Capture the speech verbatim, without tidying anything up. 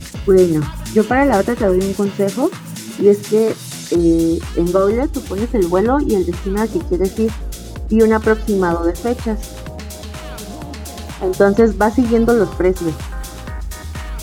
Bueno, yo para la otra te doy un consejo y es que eh, en Google tú pones el vuelo y el destino al que quieres ir y un aproximado de fechas. Entonces vas siguiendo los precios.